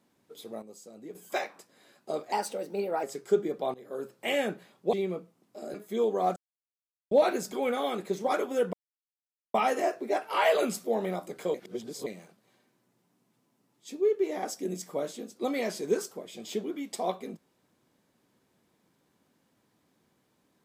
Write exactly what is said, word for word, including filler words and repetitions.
around the sun, the effect of asteroids, meteorites that could be upon the Earth, and what uh, fuel rods. What is going on? Because right over there by that, we got islands forming off the coast. Should we be asking these questions? Let me ask you this question. Should we be talking